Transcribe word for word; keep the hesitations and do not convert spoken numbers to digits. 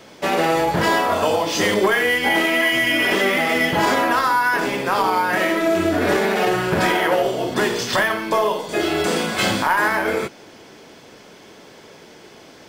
Though she weighs ninety-nine, the old bridge trembles and